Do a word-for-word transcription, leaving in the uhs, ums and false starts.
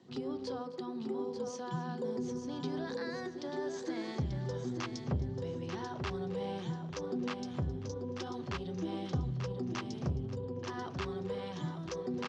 You talk, don't move in silence. Need you to understand. Baby, I want a man. Don't need a man. I want a man.